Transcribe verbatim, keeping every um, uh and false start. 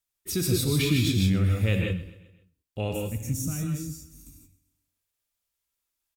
It's just association in your head of exercise